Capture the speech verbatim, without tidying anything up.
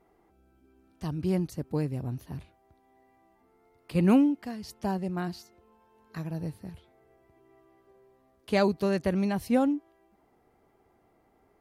también se puede avanzar. Que nunca está de más agradecer. Que autodeterminación